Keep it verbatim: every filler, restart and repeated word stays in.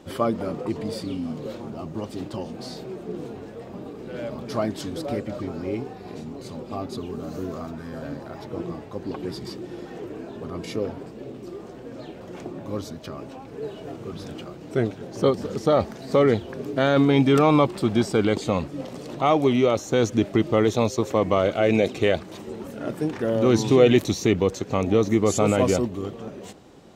The fact that A P C have brought in talks, uh, trying to scare people away in some parts of Odado and uh, a couple of places, but I'm sure God is in charge. God is in charge. Thank you. So, sir, sorry. Um, in the run-up to this election, how will you assess the preparation so far by I N E C here? I think, um, though it's too early to say, but you can just give us so an far idea. So good.